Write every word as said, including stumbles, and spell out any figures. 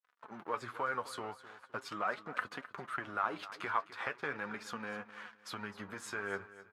was ich vorher noch so als leichten Kritikpunkt vielleicht gehabt hätte, nämlich so eine, so eine gewisse